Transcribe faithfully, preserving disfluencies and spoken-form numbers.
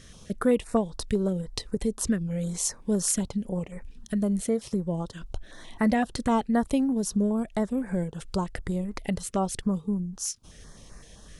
A great vault below it, with its memories, was set in order, and then safely walled up, and after that nothing was more ever heard of Blackbeard and his lost Mohuns.